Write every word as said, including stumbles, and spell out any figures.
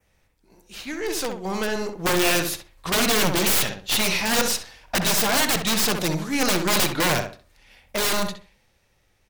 Here is a woman with great ambition. She has a desire to do something really, really good. And